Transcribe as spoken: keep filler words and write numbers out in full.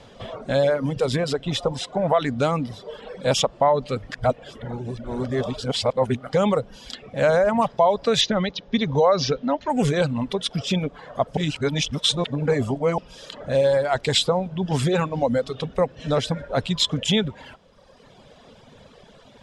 É, muitas vezes aqui estamos convalidando essa pauta do Direito Estadual da Câmara. É uma pauta extremamente perigosa, não para o governo, não estou discutindo a política, é, a questão do governo no momento. Eu tô, nós estamos aqui discutindo